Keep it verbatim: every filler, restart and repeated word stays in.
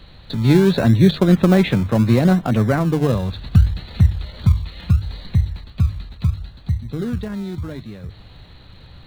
News and useful information from Vienna and around the world. Blue Danube Radio.